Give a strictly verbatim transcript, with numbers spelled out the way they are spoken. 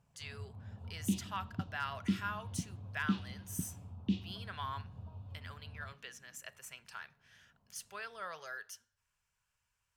do is talk about how to balance being a mom and owning your own business at the same time. Spoiler alert,